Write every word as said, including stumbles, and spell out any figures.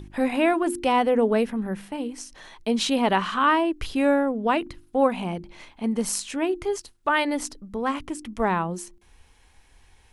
Her hair was gathered away from her face, and she had a high, pure, white forehead and the straightest, finest, blackest brows.